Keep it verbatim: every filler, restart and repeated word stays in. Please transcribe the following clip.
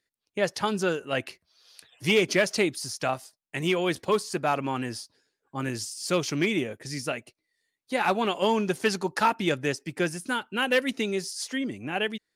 he has tons of like V H S tapes and stuff, and he always posts about them on his on his social media because he's like, yeah, I want to own the physical copy of this because it's not not everything is streaming, not every